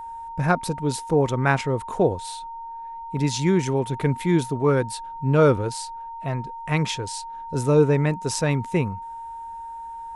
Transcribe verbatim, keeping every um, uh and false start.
Perhaps it was thought a matter of course. It is usual to confuse the words nervous and anxious as though they meant the same thing.